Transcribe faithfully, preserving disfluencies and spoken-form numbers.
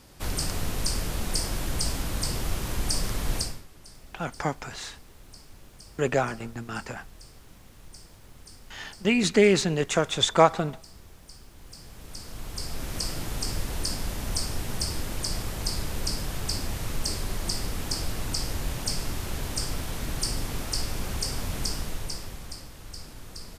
our purpose regarding the matter. These days in the Church of Scotland,